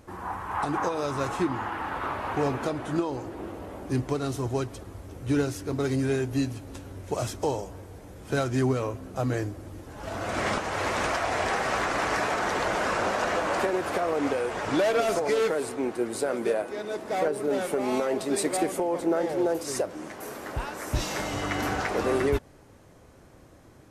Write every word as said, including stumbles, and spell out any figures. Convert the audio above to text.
and others like him who have come to know the importance of what Julius Kambarage Nyerere did for us all. Fare thee well. Amen. Kenneth Kaunda, Let us former give President of Zambia, President from nineteen sixty-four to nineteen ninety-seven.